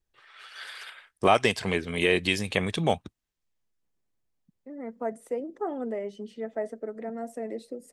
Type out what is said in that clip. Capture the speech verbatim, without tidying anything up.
Lá dentro mesmo. E aí dizem que é muito bom. É, pode ser então, né? A gente já faz a programação e deixa tudo